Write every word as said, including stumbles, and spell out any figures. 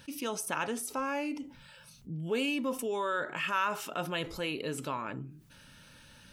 I feel satisfied way before half of my plate is gone.